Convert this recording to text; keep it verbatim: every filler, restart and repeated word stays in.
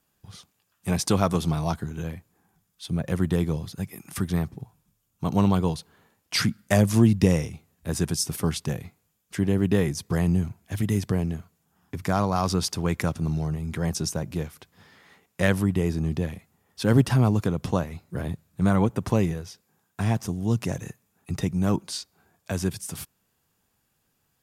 And I still have those in my locker today. So my everyday goals, like for example, my, one of my goals, treat every day as if it's the first day. Treat every day as brand new. Every day is brand new. If God allows us to wake up in the morning, grants us that gift, every day is a new day. So every time I look at a play, right, no matter what the play is, I have to look at it and take notes as if it's the